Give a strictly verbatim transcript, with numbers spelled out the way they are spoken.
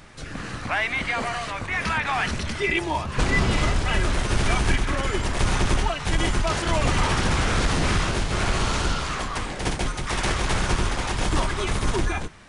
Займите оборону! Беглый огонь! Дерьмо! Я прикрою! Кончились патроны! Сдохни, сука!